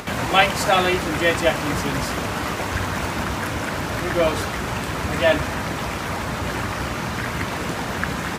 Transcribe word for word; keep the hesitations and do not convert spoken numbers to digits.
Mike Scully from J T Atkinson's. Here goes again.